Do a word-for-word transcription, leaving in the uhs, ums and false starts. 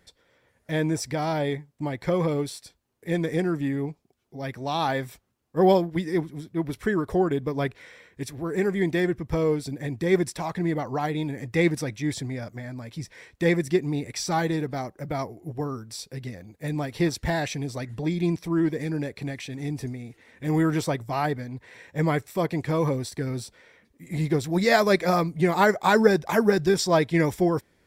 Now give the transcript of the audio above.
And this guy, my co-host in the interview, like live, or well, we, it was, it was pre-recorded, but like it's, we're interviewing David Pepose, and, and David's talking to me about writing, and, and David's like juicing me up, man. Like he's, David's getting me excited about, about words again. And like his passion is like bleeding through the internet connection into me. And we were just like vibing. And my fucking co-host goes, he goes, well, yeah, like, um, you know, I, I read, I read this, like, you know, for,